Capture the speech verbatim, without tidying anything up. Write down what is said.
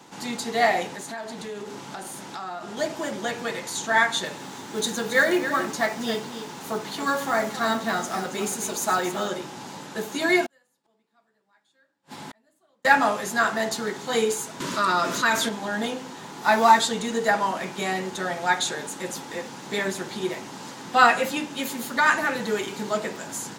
do today is how to do a, a liquid-liquid extraction, which is a very important technique for purifying compounds on the basis of solubility. The theory of this will be covered in lecture, and this little demo is not meant to replace uh, classroom learning. I will actually do the demo again during lecture. It's, it's, it bears repeating. But if, you, if you've forgotten how to do it, you can look at this.